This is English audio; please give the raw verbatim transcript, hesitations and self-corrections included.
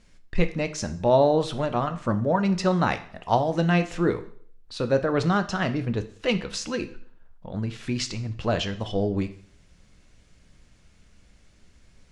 Picnics and balls went on from morning till night and all the night through, so that there was not time even to think of sleep, only feasting and pleasure the whole week.